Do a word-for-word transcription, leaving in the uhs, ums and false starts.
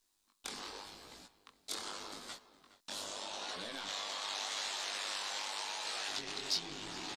Elena. fifteen.